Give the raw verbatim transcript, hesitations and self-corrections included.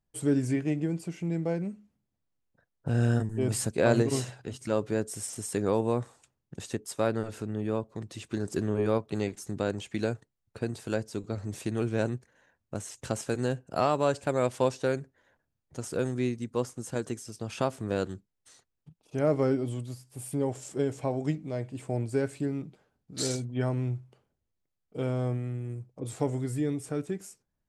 Wer die Serie gewinnt zwischen den beiden? Ähm, ich Jetzt sag ehrlich, zwei null. ich glaube, jetzt ist das Ding over. Es steht zwei null für New York und die spielen jetzt in New York die nächsten beiden Spiele. Könnte vielleicht sogar ein vier null werden, was ich krass fände. Aber ich kann mir auch vorstellen, dass irgendwie die Boston Celtics es noch schaffen werden. Ja, weil also das, das sind ja auch äh, Favoriten eigentlich von sehr vielen. Äh, die haben ähm, also favorisieren Celtics.